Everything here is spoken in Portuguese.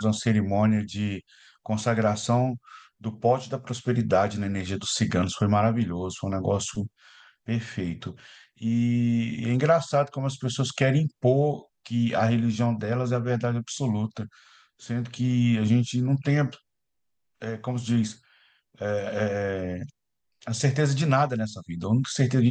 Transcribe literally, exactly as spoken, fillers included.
uma cerimônia de consagração do pote da prosperidade na energia dos ciganos. Foi maravilhoso, foi um negócio perfeito. E é engraçado como as pessoas querem impor que a religião delas é a verdade absoluta, sendo que a gente não tem, é, como se diz, é, é, a certeza de nada nessa vida. A única certeza